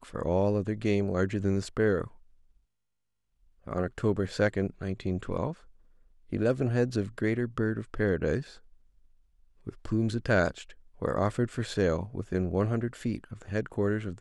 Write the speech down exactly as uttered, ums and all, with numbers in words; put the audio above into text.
for all other game larger than the sparrow. On October second, nineteen twelve, eleven heads of greater bird of paradise, with plumes attached, were offered for sale within one hundred feet of the headquarters of